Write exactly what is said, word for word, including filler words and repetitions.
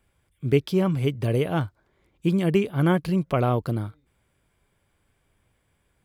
ᱵᱮᱠᱤ, ᱟᱢ ᱦᱮᱡ ᱫᱟᱲᱮᱭᱟᱜᱼᱟ ? ᱤᱧ ᱟᱹᱰᱤ ᱟᱱᱟᱴ ᱨᱮᱧ ᱯᱟᱲᱟᱣ ᱟᱠᱟᱱᱟ ᱾